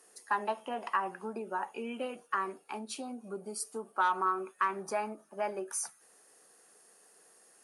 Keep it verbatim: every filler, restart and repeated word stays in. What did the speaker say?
Conducted at Gudiva yielded an ancient Buddhist stupa mound and Jain relics.